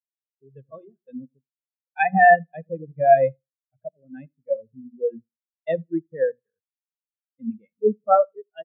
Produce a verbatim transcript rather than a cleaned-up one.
Oh yeah, I had I played with a guy a couple of nights ago who was every character in the game. It was probably I,